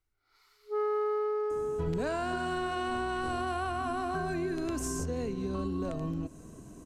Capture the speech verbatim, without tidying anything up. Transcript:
Now you say you're lonely.